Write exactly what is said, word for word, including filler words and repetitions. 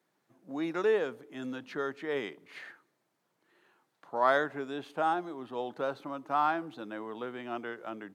We live in the church age. Prior to this time, it was Old Testament times, and they were living under, under